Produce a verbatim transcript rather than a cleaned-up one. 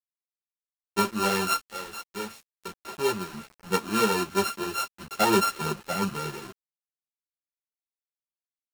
recognize as just the children, but really this was the telescope vibrating.